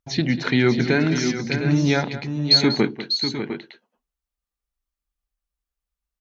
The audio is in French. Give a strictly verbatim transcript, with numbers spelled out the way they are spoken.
Partie du trio Gdańsk Gdynia Sopot.